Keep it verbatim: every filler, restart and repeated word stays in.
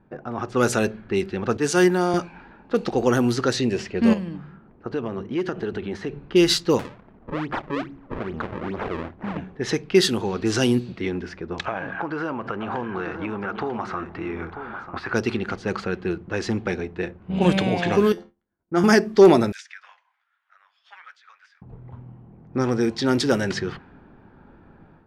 あの発売されていて、またデザイナーちょっとここら辺難しいんですけど、うん、例えばあの家建てる時に設計士とで設計士の方はデザインって言うんですけど、はい、このデザインはまた日本で有名なトーマさんっていう世界的に活躍されてる大先輩がいて、この人も大きなこの名前トーマなんですけど、本名が違うんですよ。なのでうちなんちではないんですけど、